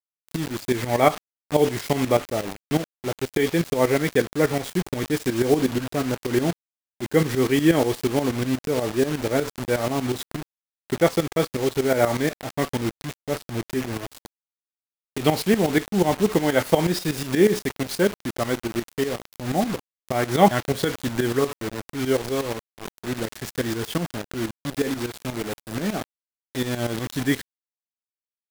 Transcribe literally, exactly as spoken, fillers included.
de ces gens-là hors du champ de bataille. Non, la postérité ne saura jamais quelle plage en sucre ont été ces héros des bulletins de Napoléon, et comme je riais en recevant le moniteur à Vienne, Dresde, Berlin, Moscou, que personne fasse ne recevait à l'armée afin qu'on ne puisse pas se moquer de l'ancien. Et dans ce livre, on découvre un peu comment il a formé ses idées et ses concepts qui permettent de décrire son monde. Par exemple, un concept qu'il développe dans plusieurs œuvres, celui de la cristallisation, qui est un peu une idéalisation de la mer, et euh, donc il décrit